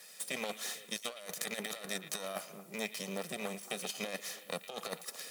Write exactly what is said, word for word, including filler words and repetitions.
izvajati, ker ne bi radi, da nekaj naredimo in spet začne pokati.